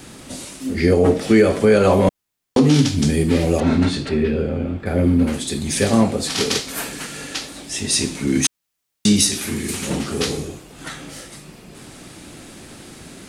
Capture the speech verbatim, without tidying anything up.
J'ai repris après à l'harmonie, mais bon, l'harmonie c'était euh, quand même c'était différent parce que c'est plus, c'est plus, donc. Euh,